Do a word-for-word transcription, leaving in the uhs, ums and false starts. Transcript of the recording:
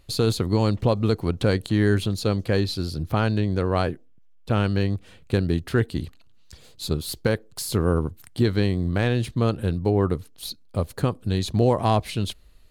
The process of going public would take years in some cases, and finding the right timing can be tricky. So specs are giving management and board of, of companies more options